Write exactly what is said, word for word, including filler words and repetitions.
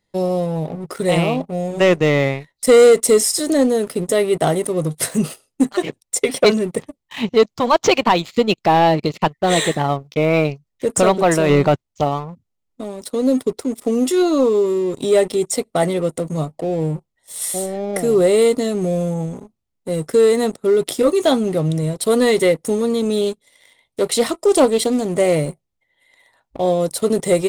어 어 그래요? 예. 어. 네네. 제 제 수준에는 굉장히 난이도가 높은 아니 예 책이었는데. 예 동화책이 다 있으니까 이게 간단하게 나온 게 그쵸, 그런 걸로 그쵸. 읽었죠. 어 저는 보통 봉주 이야기 책 많이 읽었던 것 같고 그 어. 외에는 뭐 네 그 외에는 별로 기억이 나는 게 없네요. 저는 이제 부모님이 역시 학구적이셨는데 어 저는 되게